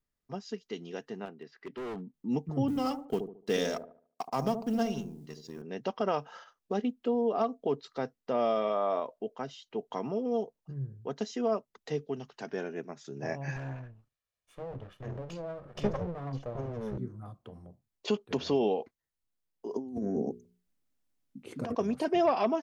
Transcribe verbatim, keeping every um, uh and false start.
甘すぎて苦手なんですけど、向こうのあんこって甘くないんですよね。だから、割とあんこを使ったお菓子とかも、うん。私は抵抗なく食べられますね。ああ、そうですね。僕は日結本のあんこは甘すぎるなと思っちょってとます。そう、うん、機だ械から見がた目は甘